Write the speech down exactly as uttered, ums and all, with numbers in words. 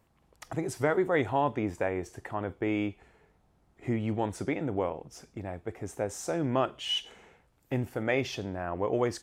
I think it's very, very hard these days to kind of be who you want to be in the world, you know, because there's so much information now. We're always